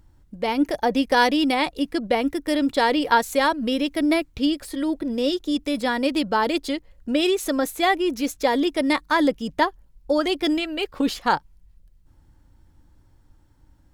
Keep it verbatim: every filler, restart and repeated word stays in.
Bank अधिकारी ने इक बैंक कर्मचारी आसेआ मेरे कन्नै ठीक सलूक नेईं कीते जाने दे बारे च मेरी समस्या गी जिस चाल्ली कन्नै हल्ल कीता, ओह्दे कन्नै में खुश हा।